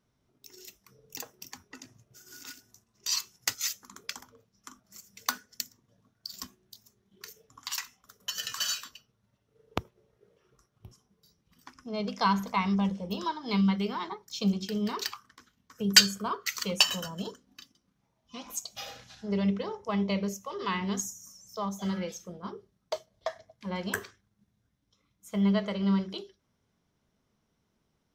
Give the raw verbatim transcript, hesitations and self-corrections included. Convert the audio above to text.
ఇది కాస్త టైం పడుతుంది. మనం నెమ్మదిగా అలా చిన్న చిన్న పీసెస్లా చేసుకోవాలి. నెక్స్ట్ ఇందులో ఇప్పుడు one table spoon mayonnaise sauce అనేది వేసుకుందాం. అలాగే సన్నగా తరిగిన వంటి